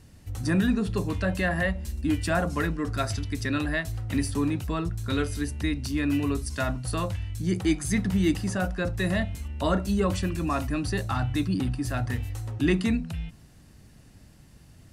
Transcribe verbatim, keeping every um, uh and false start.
Generally दोस्तों होता क्या है कि जो चार बड़े ब्रॉडकास्टर के चैनल हैं यानी सोनी पल, कलर्स रिश्ते, जी अनमोल और स्टार उत्सव, ये एग्जिट भी एक ही साथ करते हैं और ई ऑक्शन के माध्यम से आते भी एक ही साथ है। लेकिन